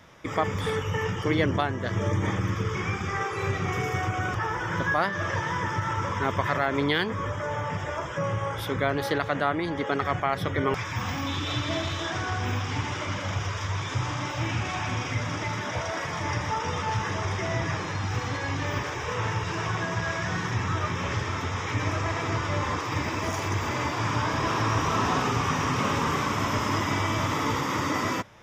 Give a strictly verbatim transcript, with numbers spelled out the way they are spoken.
K-pop Korean band. Ito pa, napakarami niyan. So gaano sila kadami, hindi pa nakapasok yung mga